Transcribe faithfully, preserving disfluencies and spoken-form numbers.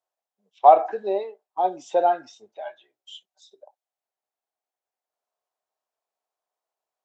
Farkı ne? Hangi, sen hangisini tercih ediyorsun mesela?